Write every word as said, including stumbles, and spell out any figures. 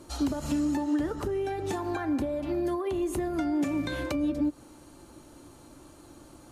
bập bùng lửa khuya trong màn đêm núi rừng nhịp